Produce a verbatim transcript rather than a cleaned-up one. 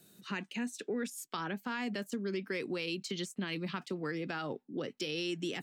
podcast or Spotify, that's a really great way to just not even have to worry about what day the